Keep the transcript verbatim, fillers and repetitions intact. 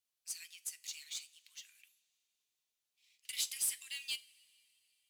Zánět se při hašení požáru. Držte se ode mě!